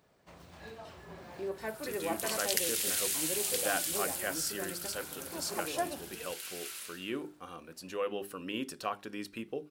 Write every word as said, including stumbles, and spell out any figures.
to do discipleship, and I hope that that podcast series, Discipleship Discussions, will be helpful for you. Um, it's enjoyable for me to talk to these people.